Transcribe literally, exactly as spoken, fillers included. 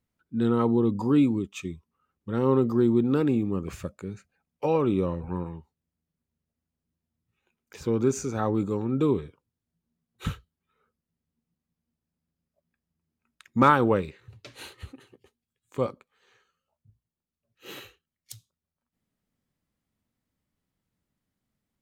then I would agree with you. But I don't agree with none of you motherfuckers. All of y'all wrong. So this is how we gonna do it. My way. Fuck.